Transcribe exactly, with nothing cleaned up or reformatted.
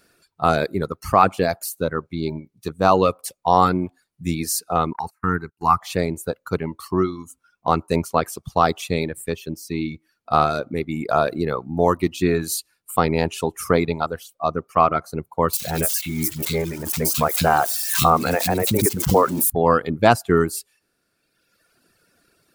uh, you know, the projects that are being developed on these um, alternative blockchains that could improve on things like supply chain efficiency, uh, maybe, uh, you know, mortgages, financial trading, other other products, and of course N F Ts and gaming and things like that. Um, and, and I think it's important for investors